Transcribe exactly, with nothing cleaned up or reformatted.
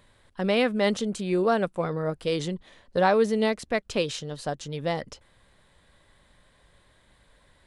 I may have mentioned to you on a former occasion that I was in expectation of such an event.